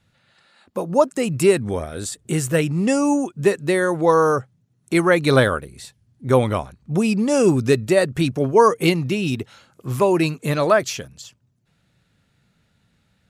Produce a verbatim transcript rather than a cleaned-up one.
But what they did was, is they knew that there were irregularities going on. We knew that dead people were indeed voting in elections.